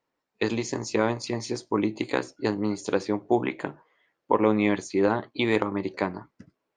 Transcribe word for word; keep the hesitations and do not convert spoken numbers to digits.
Es licenciado en Ciencias Políticas y Administración Pública por la Universidad Iberoamericana.